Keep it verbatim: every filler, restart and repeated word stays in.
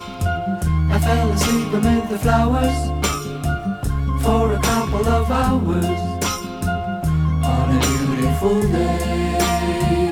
I fell asleep amid the flowers for a couple of hours on a beautiful day.